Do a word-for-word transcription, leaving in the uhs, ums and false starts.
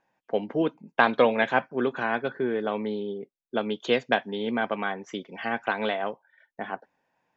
ผมพูดตามตรงนะครับคุณลูกค้าก็คือเรามีเรามีเคสแบบนี้มาประมาณสี่ถึงห้าครั้งแล้วนะครับ